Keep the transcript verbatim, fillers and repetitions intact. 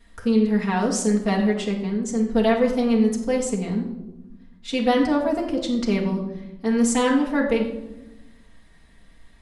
cleaned her house and fed her chickens and put everything in its place again. She bent over the kitchen table, and the sound of her big